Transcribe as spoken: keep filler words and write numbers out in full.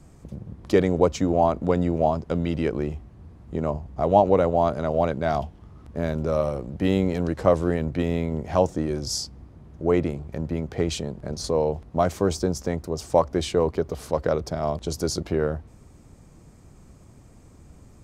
getting what you want when you want immediately. You know, I want what I want and I want it now. And uh, being in recovery and being healthy is waiting and being patient. And so my first instinct was fuck this show, get the fuck out of town, just disappear.